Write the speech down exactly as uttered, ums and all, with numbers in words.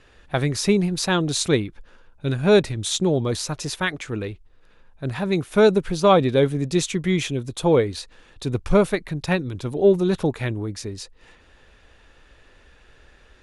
Having seen him sound asleep, and heard him snore most satisfactorily, and having further presided over the distribution of the toys, to the perfect contentment of all the little Kenwigses,